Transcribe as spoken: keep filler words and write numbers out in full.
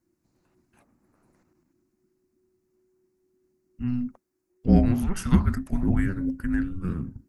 مم. هو ما أظنش درجة الكون قوي يعني، ممكن